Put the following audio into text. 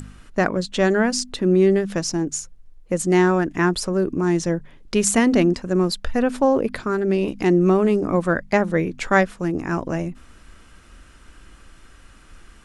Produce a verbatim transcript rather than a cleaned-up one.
that was generous to munificence is now an absolute miser, descending to the most pitiful economy and moaning over every trifling outlay.